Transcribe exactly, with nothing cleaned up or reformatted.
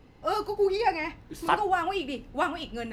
เออก็กูเหี้ยไงมึงก็วางไว้อีกดิวางไว้อีกเงิน